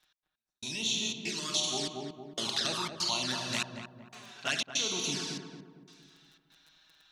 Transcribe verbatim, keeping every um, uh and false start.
Initially launched work on covering climate now. And I just shared with you